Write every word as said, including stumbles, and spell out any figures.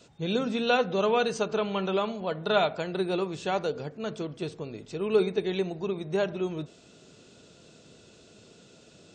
నెల్లూరు జిల్లా దొరవారి సత్రం మండలం వడ్ర కండ్రిగలో విషాద ఘటన చోటు చేసుకుంది. చెరువులో ఈతకెళ్లి ముగ్గురు విద్యార్థులు